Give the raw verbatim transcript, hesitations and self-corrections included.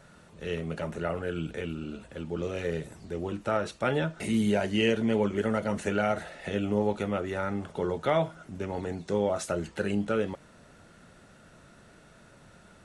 Eh, me cancelaron el, el, el vuelo de, de vuelta a España y ayer me volvieron a cancelar el nuevo que me habían colocado, de momento hasta el treinta de mayo.